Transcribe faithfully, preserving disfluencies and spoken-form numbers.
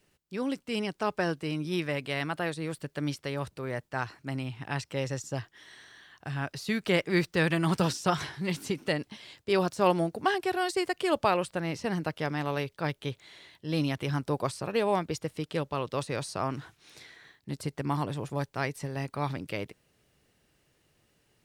Juhlittiin ja tapeltiin J V G. Mä tajusin just, että mistä johtui, että meni äskeisessä äh, syke-yhteydenotossa nyt sitten piuhat solmuun. Kun mähän kerroin siitä kilpailusta, niin sen takia meillä oli kaikki linjat ihan tukossa. radiovoima piste fi kilpailutosiossa on nyt sitten mahdollisuus voittaa itselleen kahvinkeitin.